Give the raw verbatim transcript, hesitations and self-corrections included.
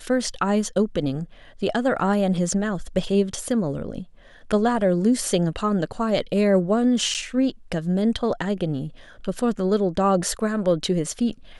first eye's opening, the other eye in his mouth behaved similarly, the latter loosing upon the quiet air one shriek of mental agony before the little dog scrambled to his feet